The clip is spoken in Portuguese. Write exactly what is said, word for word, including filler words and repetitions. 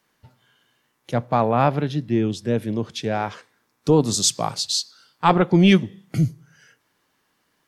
que a palavra de Deus deve nortear todos os passos. Abra comigo